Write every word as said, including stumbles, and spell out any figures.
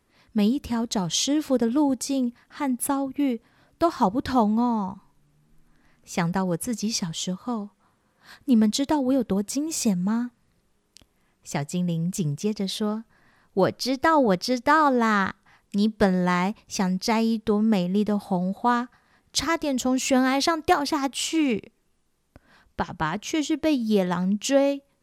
每一条找师傅的路径和遭遇都好不同哦。想到我自己小时候，你们知道我有多惊险吗？小精灵紧接着说，我知道我知道啦，你本来想摘一朵美丽的红花，差点从悬崖上掉下去，爸爸却是被野狼追，